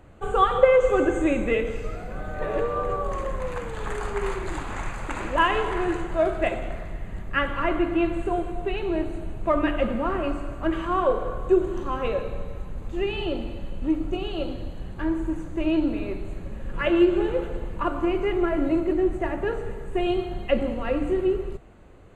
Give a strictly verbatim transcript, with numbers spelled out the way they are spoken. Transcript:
Sandesh for the sweet dish. Life was perfect, and I became so famous for my advice on how to hire, train, retain, and sustain maids. I even updated my LinkedIn status saying advisory